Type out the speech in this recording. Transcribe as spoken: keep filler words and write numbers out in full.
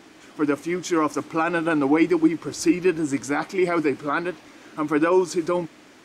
for the future of the planet, and the way that we proceeded is exactly how they planned it. And for those who don't